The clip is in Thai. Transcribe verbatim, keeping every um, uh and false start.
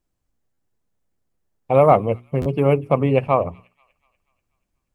แล้วแบบมันมันไม่คิดว่าซอมบี้จะเข้าเหรอ